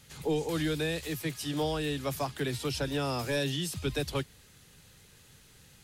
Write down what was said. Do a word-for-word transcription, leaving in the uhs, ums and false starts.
aux, aux Lyonnais, effectivement, et il va falloir que les Sochaliens réagissent, peut-être